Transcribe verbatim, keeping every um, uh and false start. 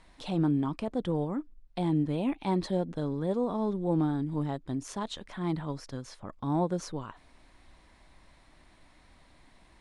came a knock at the door, and there entered the little old woman who had been such a kind hostess for all this while.